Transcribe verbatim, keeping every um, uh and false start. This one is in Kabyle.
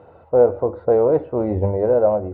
فايرفوكس اي او اس ور يزمير هذا غادي